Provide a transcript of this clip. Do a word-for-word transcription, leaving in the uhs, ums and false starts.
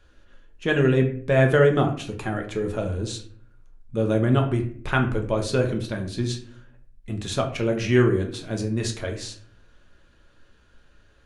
generally bear very much the character of hers, though they may not be pampered by circumstances into such a luxuriance as in this case.